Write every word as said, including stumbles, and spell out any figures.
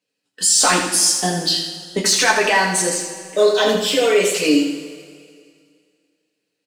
sights and extravaganzas. Well, I mean, curiously,